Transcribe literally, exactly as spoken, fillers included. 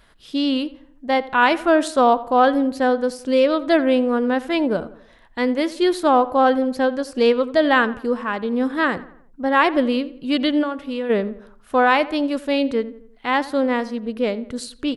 He that I first saw called himself the slave of the ring on my finger, and this you saw called himself the slave of the lamp you had in your hand. But I believe you did not hear him, for I think you fainted as soon as he began to speak.